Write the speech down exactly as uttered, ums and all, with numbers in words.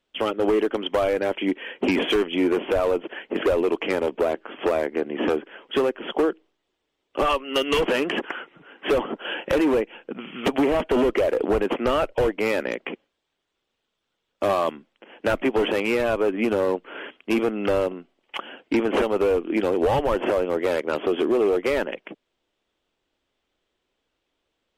And the waiter comes by, and after you, he served you the salads, he's got a little can of Black Flag, and he says, would you like a squirt? Um, no, no thanks. So, anyway, th- we have to look at it. When it's not organic, um, now people are saying, yeah, but, you know, even um, even some of the, you know, Walmart's selling organic now, so is it really organic?